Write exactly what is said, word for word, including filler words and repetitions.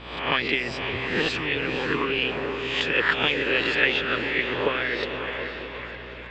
is this to the kind of legislation that would be required